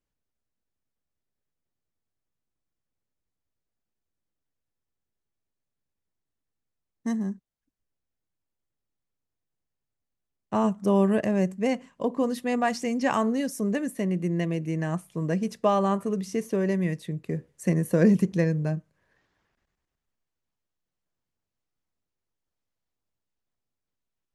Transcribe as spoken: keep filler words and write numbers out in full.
Hı hı. Ah doğru, evet, ve o konuşmaya başlayınca anlıyorsun değil mi seni dinlemediğini aslında. Hiç bağlantılı bir şey söylemiyor çünkü senin söylediklerinden.